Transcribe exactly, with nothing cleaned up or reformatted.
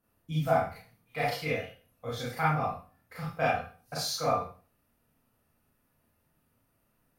ifanc, gellir, oesoedd canol, capel, ysgol.